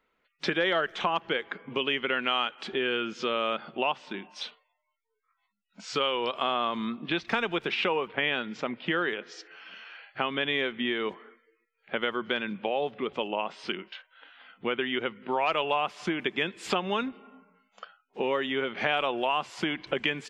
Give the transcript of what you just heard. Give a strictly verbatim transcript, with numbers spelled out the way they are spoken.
Today our topic, believe it or not, is uh, lawsuits. So um, just kind of with a show of hands, I'm curious how many of you have ever been involved with a lawsuit, whether you have brought a lawsuit against someone or you have had a lawsuit against